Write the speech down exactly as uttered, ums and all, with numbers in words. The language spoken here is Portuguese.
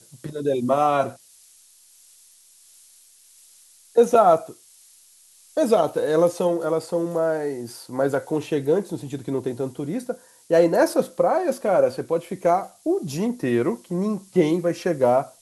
Pina del Mar. Exato. Exato, elas são, elas são mais, mais aconchegantes, no sentido que não tem tanto turista. E aí nessas praias, cara, você pode ficar o dia inteiro, que ninguém vai chegar